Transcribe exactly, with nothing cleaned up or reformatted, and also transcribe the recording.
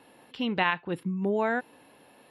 came back with more